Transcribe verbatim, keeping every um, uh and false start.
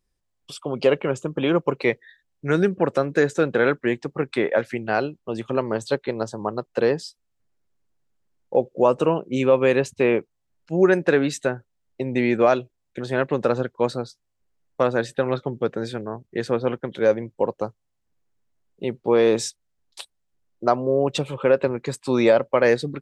pues como quiera que no esté en peligro, porque no es lo importante esto de entrar al proyecto, porque al final nos dijo la maestra que en la semana tres o cuatro iba a haber este pura entrevista individual, que nos iban a preguntar a hacer cosas para saber si tenemos las competencias o no. Y eso, eso es lo que en realidad importa. Y pues da mucha flojera tener que estudiar para eso,